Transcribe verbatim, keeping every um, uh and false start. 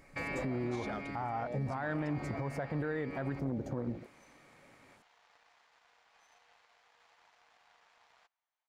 to uh, environment, to post-secondary, and everything in between.